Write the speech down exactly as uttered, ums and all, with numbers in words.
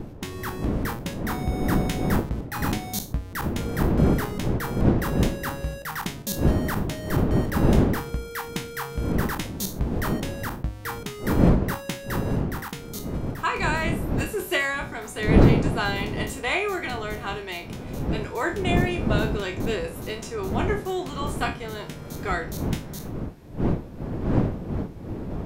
Hi guys, this is Sarah from Sarah Jane Design, and today we're going to learn how to make an ordinary mug like this into a wonderful little succulent garden.